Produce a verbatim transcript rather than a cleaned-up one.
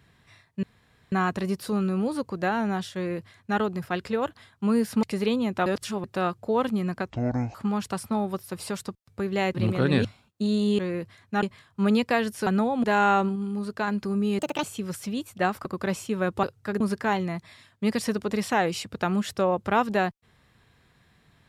на традиционную музыку, да, наш народный фольклор, мы с точки зрения того, что это корни, на которых может основываться все, что появляется в современном мире. И мне кажется, оно, да, музыканты умеют красиво свить, да, в какое красивое, как музыкальное. Мне кажется, это потрясающе, потому что, правда,